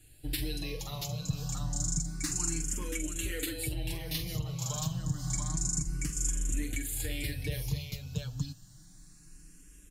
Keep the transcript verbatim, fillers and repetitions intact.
Really on, twenty-four carats on my herringbone. Niggas saying that we